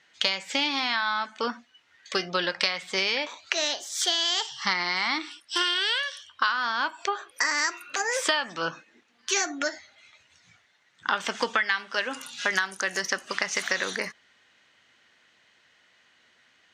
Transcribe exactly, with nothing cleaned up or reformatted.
कैसे हैं आप? कुछ बोलो। कैसे कैसे हैं हैं आप आप सब सब। आप सबको प्रणाम करो। प्रणाम कर दो सबको। कैसे करोगे?